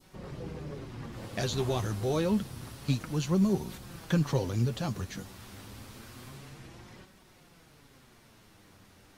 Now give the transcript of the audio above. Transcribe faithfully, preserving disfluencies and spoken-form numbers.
As the water boiled, heat was removed, controlling the temperature.